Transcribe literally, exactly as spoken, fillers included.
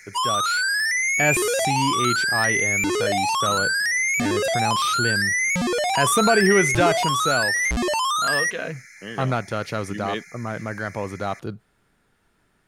It's Dutch. S C H I M is how you spell it. And it's pronounced Schlim. As somebody who is Dutch himself. Oh, okay. I'm not Dutch. I was adopted. My, my grandpa was adopted.